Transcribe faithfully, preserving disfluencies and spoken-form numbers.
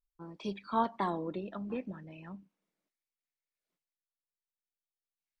Ờ, thịt kho tàu đi, ông biết món này không?